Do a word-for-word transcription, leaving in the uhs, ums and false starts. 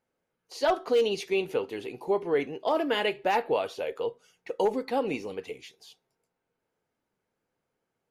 Self-cleaning screen filters incorporate an automatic backwash cycle to overcome these limitations.